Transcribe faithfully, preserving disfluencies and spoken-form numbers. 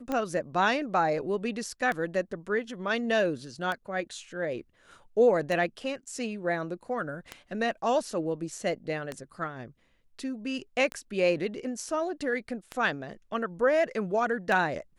suppose that by and by it will be discovered that the bridge of my nose is not quite straight, or that I can't see round the corner, and that also will be set down as a crime, to be expiated in solitary confinement on a bread and water diet.